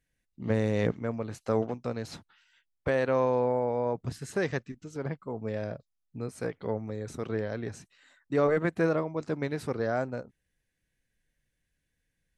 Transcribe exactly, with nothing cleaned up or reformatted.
Me, me molestaba un montón eso. Pero, pues ese de gatitos era como media, no sé, como medio surreal y así. Digo, obviamente Dragon Ball también es surreal, na-